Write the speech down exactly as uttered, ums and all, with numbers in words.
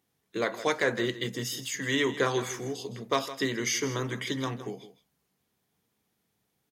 La Croix-Cadet était située au carrefour d'où partait le chemin de Clignancourt.